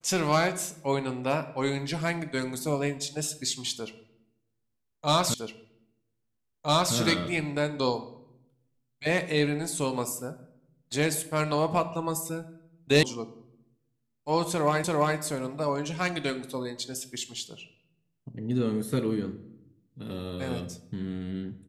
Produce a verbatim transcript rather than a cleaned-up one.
Terwiled oyununda oyuncu hangi döngüsel olayın içinde sıkışmıştır? A. A. Sürekli yeniden doğum. B. Evrenin soğuması. C. Süpernova patlaması. D. Yolculuk. Outer Wilds oyununda oyuncu hangi döngüsel olayın içine sıkışmıştır? Hangi döngüsel oyun? Ee, evet. Hmm.